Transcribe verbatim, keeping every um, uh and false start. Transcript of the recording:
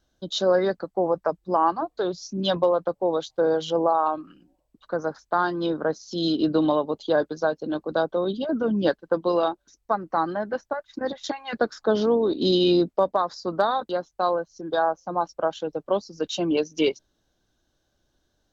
человек какого-то плана, то есть не было такого, что я жила в Казахстане, в России и думала, вот я обязательно куда-то уеду. Нет, это было спонтанное достаточно решение, так скажу. И попав сюда, я стала себя сама спрашивать вопросы, зачем я здесь.